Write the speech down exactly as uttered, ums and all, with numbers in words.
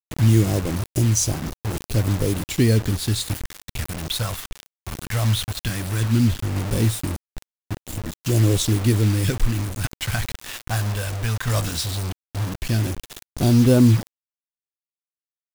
new album, Ensemble, with Kevin Beatty Trio consisting of Kevin himself on the drums with Dave Redmond on the bass, and he was generously given the opening of that track, and uh, Bill Carruthers is on, on the piano. And um,